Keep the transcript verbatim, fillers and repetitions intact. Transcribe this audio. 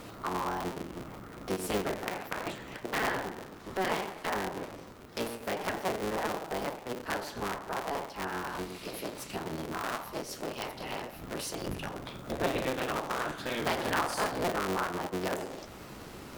on December thirty-first. Um, but um, if they come through the mail, they have to be postmarked by that time. If it's coming in my office, we have to have received on it. They can do it online too. They can also do it online. They can go to